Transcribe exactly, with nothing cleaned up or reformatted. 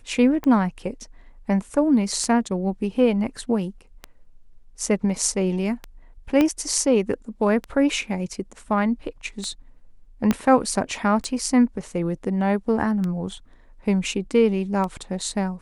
She would like it, and Thorny's saddle will be here next week," said Miss Celia, pleased to see that the boy appreciated the fine pictures, and felt such hearty sympathy with the noble animals whom she dearly loved herself.